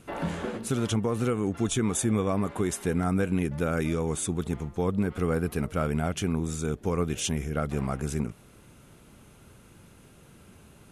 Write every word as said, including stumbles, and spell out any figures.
Srdačan pozdrav upućujemo svima vama koji ste namerni da i ovo subotnje popodne provedete na pravi način uz porodični radio magazin